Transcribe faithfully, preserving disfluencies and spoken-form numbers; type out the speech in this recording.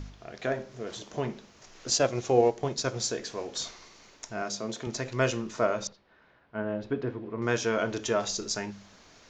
Okay, which is zero point seven four or zero point seven six volts. Uh, so I'm just going to take a measurement first, and it's a bit difficult to measure and adjust at the same